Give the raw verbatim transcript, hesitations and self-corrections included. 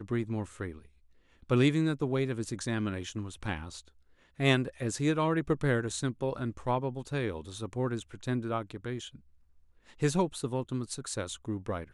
to breathe more freely, believing that the weight of his examination was past, and, as he had already prepared a simple and probable tale to support his pretended occupation, his hopes of ultimate success grew brighter.